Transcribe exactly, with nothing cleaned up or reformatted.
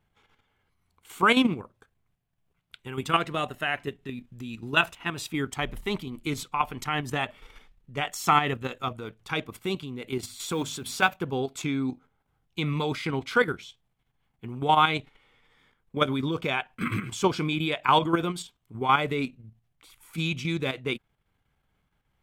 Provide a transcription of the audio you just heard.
framework. And we talked about the fact that the, the left hemisphere type of thinking is oftentimes that that side of the of the type of thinking that is so susceptible to emotional triggers. And why, whether we look at social media algorithms, why they feed you that they